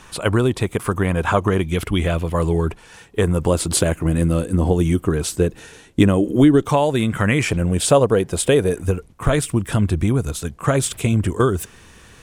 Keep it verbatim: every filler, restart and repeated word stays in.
I really take it for granted how great a gift we have of our Lord in the Blessed Sacrament, in the in the Holy Eucharist, that, you know, we recall the Incarnation and we celebrate this day that, that Christ would come to be with us, that Christ came to earth.